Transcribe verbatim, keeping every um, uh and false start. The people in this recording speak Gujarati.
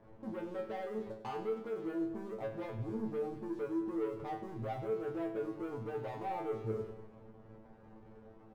જન્મતારીખ આંબેડકર જયંતિ અથવા ભીમ જયંતિ તરીકે ઓળખાતી જાહેર રજા તરીકે ઉજવવામાં આવે છે।